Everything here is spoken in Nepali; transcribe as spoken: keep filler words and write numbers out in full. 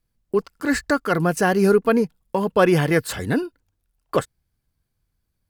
उत्कृष्ट कर्मचारीहरू पनि अपरिहार्य छैनन्? कस्तो